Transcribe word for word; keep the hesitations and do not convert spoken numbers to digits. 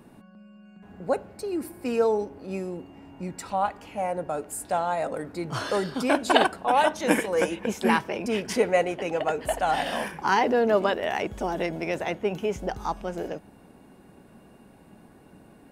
What do you feel you you taught Ken about style, or did or did you consciously He's laughing. teach him anything about style? I don't know what I taught him, because I think he's the opposite of